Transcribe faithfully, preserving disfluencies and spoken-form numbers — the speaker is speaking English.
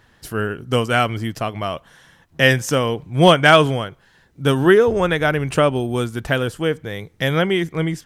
for those albums he was talking about. And so one, that was one. The real one that got him in trouble was the Taylor Swift thing. And let me let me